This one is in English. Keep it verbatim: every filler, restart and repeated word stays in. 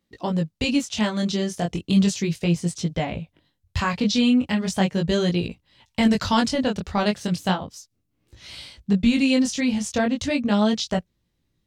on the biggest challenges that the industry faces today: packaging and recyclability, and the content of the products themselves. The beauty industry has started to acknowledge that